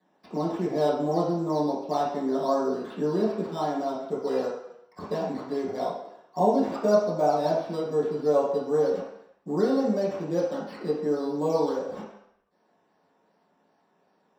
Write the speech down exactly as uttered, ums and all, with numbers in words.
Once you have more than normal plaque in your arteries, your risk is high enough to where statins do help. All this stuff about absolute versus relative risk really makes a difference if you're low risk.